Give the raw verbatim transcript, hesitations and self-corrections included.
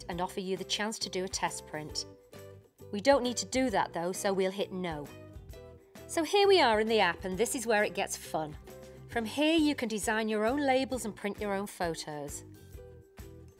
and offer you the chance to do a test print. We don't need to do that though, so we'll hit no. So here we are in the app, and this is where it gets fun. From here you can design your own labels and print your own photos.